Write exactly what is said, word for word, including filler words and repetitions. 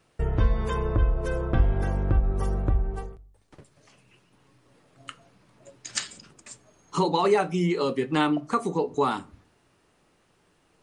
Hậu bão Yagi ở Việt Nam khắc phục hậu quả.